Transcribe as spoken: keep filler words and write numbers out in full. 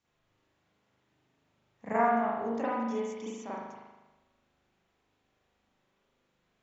рано утром в детский сад